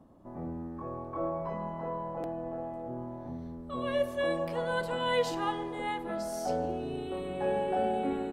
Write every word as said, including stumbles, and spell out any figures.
I think that I shall never see